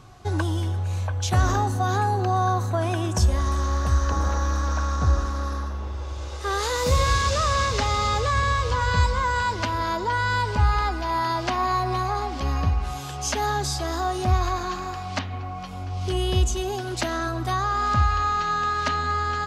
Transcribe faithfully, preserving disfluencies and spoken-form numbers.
已经长大。